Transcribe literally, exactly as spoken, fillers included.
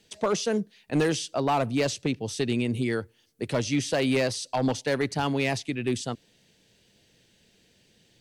person, and there's a lot of yes people sitting in here because you say yes almost every time we ask you to do something.